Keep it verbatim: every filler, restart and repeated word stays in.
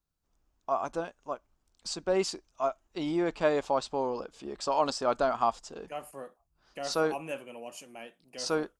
I, I don't like. So basically, are you okay if I spoil it for you? Because honestly, I don't have to. Go for it. Go for it. So I'm never gonna watch it, mate. Go for so it.